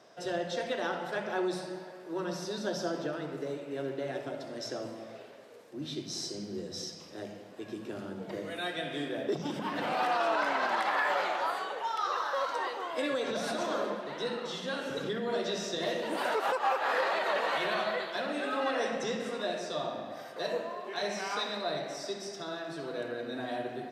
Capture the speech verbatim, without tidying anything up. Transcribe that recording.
Uh, check it out. In fact, I was, when as soon as I saw Johnny the day the other day, I thought to myself, we should sing this at IkiCon. We're not going to do that. Anyway, the song, did, did you not hear what I just said? You know, I don't even know what I did for that song. That, I sang it like six times or whatever, and then I had a big